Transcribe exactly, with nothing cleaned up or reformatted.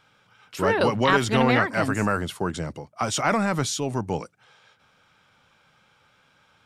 True. Right? What, what is going on? African Americans, for example. Uh, so I don't have a silver bullet.